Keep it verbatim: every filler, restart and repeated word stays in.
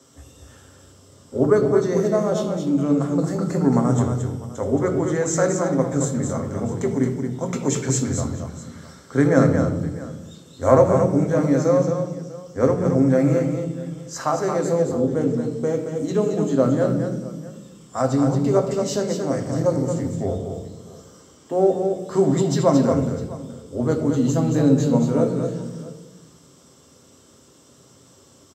오백 고지에 해당하시는 분들은 한번 생각해 볼 만하죠. 자, 오백 고지에 쌀이나무가 폈습니다. 헛개뿌리, 헛개꽃이 폈습니다. 그러면 여러분 공장에서 여러분 공장이 사백에서 오백, 육백 이런 고지라면 아직 헛개가 피기 시작했구나 이렇게 생각해 볼 수 있고, 또 그 윗지방들 오백 고지 이상 되는 지방들은